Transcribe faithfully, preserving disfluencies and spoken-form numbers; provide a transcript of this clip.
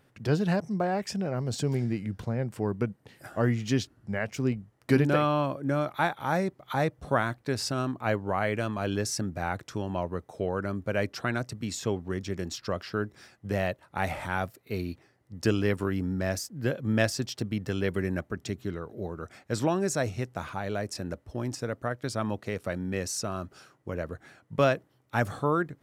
Does it happen by accident? I'm assuming that you plan for it, but are you just naturally good at that? No, no. I, I, I practice them. I write them. I listen back to them. I'll record them. But I try not to be so rigid and structured that I have a delivery mess, the message to be delivered in a particular order. As long as I hit the highlights and the points that I practice, I'm okay if I miss some, um, whatever. But I've heard